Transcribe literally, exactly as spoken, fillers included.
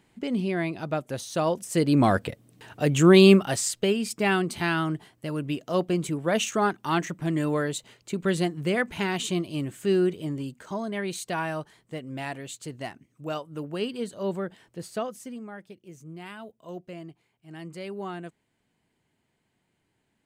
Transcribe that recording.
Been hearing about the Salt City Market, a dream, a space downtown that would be open to restaurant entrepreneurs to present their passion in food in the culinary style that matters to them. Well, the wait is over. The Salt City Market is now open, and on day one of